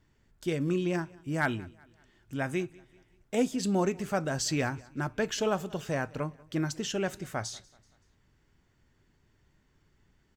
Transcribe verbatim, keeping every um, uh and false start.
και Εμίλια η άλλη. Δηλαδή, έχεις μωρή τη φαντασία να παίξεις όλο αυτό το θέατρο και να στήσεις όλη αυτή τη φάση.